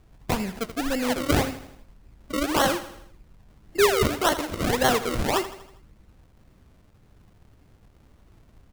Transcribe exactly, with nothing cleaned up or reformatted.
แต่จะขึ้นมานี้ได้รู้ไหมนี่มันกลายเป็นอะไรกันวะ